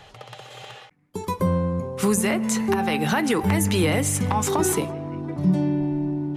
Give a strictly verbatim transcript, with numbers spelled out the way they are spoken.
Vous êtes avec Radio S B S en français.